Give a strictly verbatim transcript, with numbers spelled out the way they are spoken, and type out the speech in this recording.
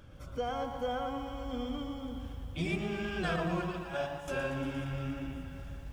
إنه الأحسن